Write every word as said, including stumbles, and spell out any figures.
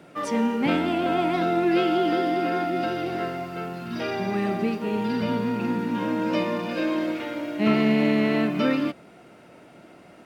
To Mary will begin every